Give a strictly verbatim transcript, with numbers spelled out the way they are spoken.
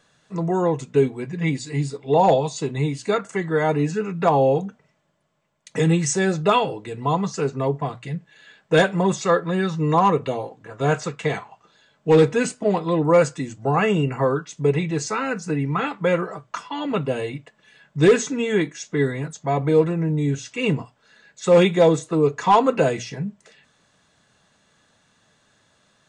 in the world to do with it. He's, he's at loss, and he's got to figure out, is it a dog? And he says dog, and Mama says, no, Pumpkin, that most certainly is not a dog. That's a cow. Well, at this point, little Rusty's brain hurts, but he decides that he might better accommodate this new experience by building a new schema. So he goes through accommodation.